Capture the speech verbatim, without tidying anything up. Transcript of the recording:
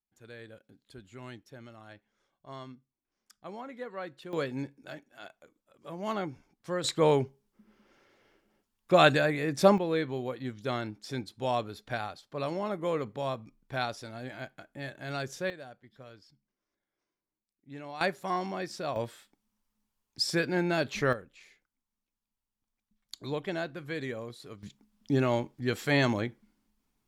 today to, to join Tim and I. Um, I want to get right to it, and I, I, I want to first go, God, I, it's unbelievable what you've done since Bob has passed, but I want to go to Bob passing, I, I, and, and I say that because, you know, I found myself sitting in that church, looking at the videos of, you know, your family,